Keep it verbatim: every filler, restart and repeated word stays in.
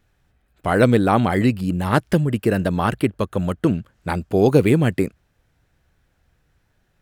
பழமெல்லாம் அழுகி நாத்தமடிக்கிற அந்த மார்க்கெட் பக்கம் மட்டும் நான் போகவே மாட்டேன்.